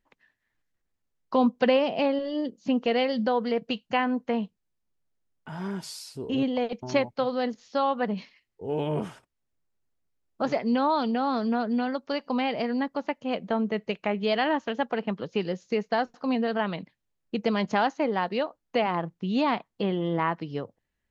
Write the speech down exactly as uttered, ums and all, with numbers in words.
Compré el, sin querer, el doble picante Ah, su- y le eché no. todo el sobre. Uf, O sea, no, no, no, no lo pude comer. Era una cosa que donde te cayera la salsa, por ejemplo, si, les, si estabas comiendo el ramen y te manchabas el labio, te ardía el labio.